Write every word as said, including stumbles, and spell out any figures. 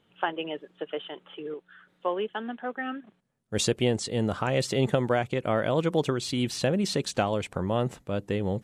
funding isn't sufficient to fully fund the program. Recipients in the highest income bracket are eligible to receive seventy-six dollars per month, but they won't